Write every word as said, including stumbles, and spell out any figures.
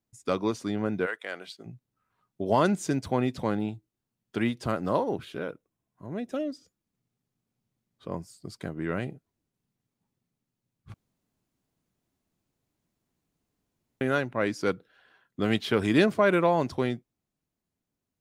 It's Douglas Lima and Derek Anderson. Once in twenty twenty, three times. No, shit. How many times? So this can't be right. twenty-nine probably said, let me chill. He didn't fight at all in twenty